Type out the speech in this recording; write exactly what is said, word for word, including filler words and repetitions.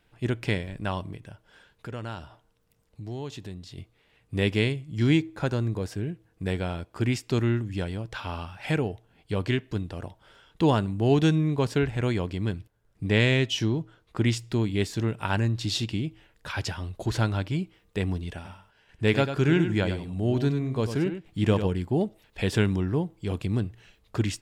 이렇게 나옵니다. 그러나 무엇이든지 내게 유익하던 것을 내가 그리스도를 위하여 다 해로 여길 뿐더러 또한 모든 것을 해로 여김은 내 주 그리스도 예수를 아는 지식이 가장 고상하기 때문이라. 내가, 내가 그를 위하여 모든 것을 잃어버리고 배설물로 여김은 그리스도